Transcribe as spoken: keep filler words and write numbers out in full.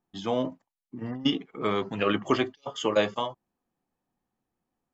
ils ont mis euh, comment dire, les projecteurs sur la F un.